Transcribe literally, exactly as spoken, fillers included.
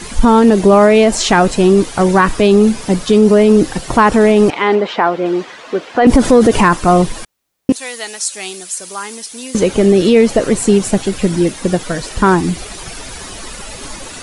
upon a glorious shouting, a rapping, a jingling, a clattering, and a shouting, with plentiful da capo, enter then a strain of sublimest music in the ears that receive such a tribute for the first time.